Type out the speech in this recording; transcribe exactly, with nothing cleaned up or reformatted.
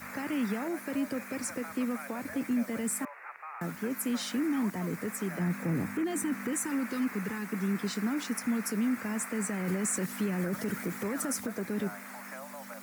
care i-a oferit o perspectivă foarte interesantă a vieții și mentalității de acolo. Ines, te salutăm cu drag din Chișinău și îți mulțumim că astăzi ai ales să fii alături cu toți ascultătorii